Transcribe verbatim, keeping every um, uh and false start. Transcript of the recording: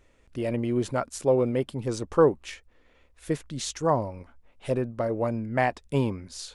The enemy was not slow in making his approach, fifty strong, headed by one Matt Ames.